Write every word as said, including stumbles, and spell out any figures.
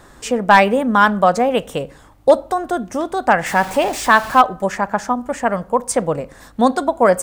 দেশের বাইরে মান বজায় রেখে অত্যন্ত দ্রুততার সাথে শাখা উপশাখা সম্প্রসারণ করছে বলে মন্তব্য করেছে